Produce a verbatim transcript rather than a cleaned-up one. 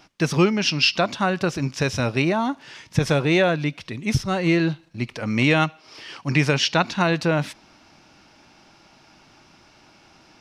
des römischen Statthalters in Caesarea. Caesarea liegt in Israel, liegt am Meer. Und dieser Statthalter